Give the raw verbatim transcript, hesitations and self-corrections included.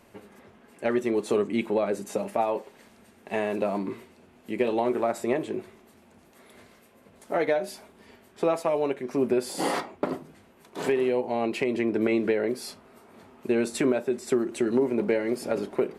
everything would sort of equalize itself out, and um, you get a longer lasting engine. Alright guys, so that's how I want to conclude this video on changing the main bearings. There's two methods to, to removing the bearings, as a quick